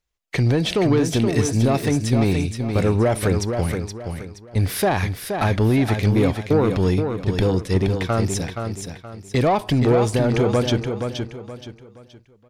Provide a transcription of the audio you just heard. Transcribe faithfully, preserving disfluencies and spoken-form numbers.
Conventional wisdom is nothing to me but a reference point. In fact, I believe it can be a horribly debilitating concept. It often boils down to a bunch of